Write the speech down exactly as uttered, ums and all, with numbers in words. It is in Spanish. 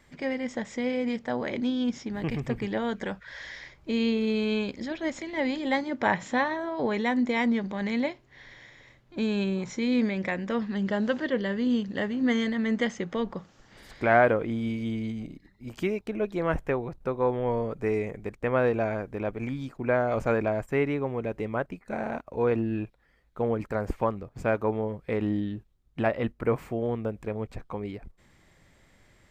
hay que ver esa serie, está buenísima, que esto, que lo otro. Y yo recién la vi el año pasado o el anteaño, ponele. Y sí, me encantó, me encantó, pero la vi, la vi medianamente hace poco. Claro, y, y ¿qué, qué es lo que más te gustó como de, del tema de la, de la película, o sea, de la serie, como la temática o el como el trasfondo, o sea, como el, la- el profundo entre muchas comillas.